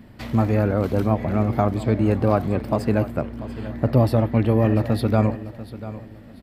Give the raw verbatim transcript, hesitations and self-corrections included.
مافيا العودة الموقع المملكة العربية السعودية، الدوائر للتفاصيل أكثر. التواصل رقم الجوال لا تنسوا دعم